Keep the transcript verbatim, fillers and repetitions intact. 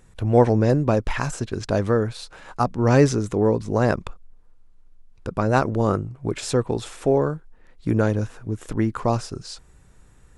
To mortal men by passages diverse uprises the world's lamp, but by that one which circles four uniteth with three crosses.